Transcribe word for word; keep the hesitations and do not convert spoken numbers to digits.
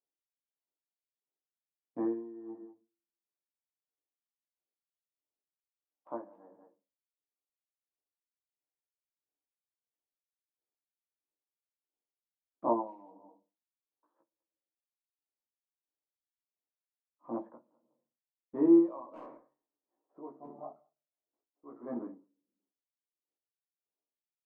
えー、はいはいはい。ああ、話しか。ええー、あ、すごい、そんな、すごいフレンドリー。